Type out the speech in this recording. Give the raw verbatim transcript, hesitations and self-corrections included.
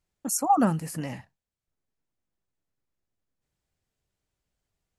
そうなんですね。